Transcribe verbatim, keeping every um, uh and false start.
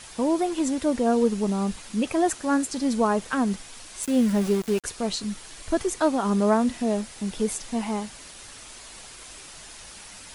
Holding his little girl with one arm, Nicholas glanced at his wife and, seeing her guilty expression, put his other arm around her and kissed her hair.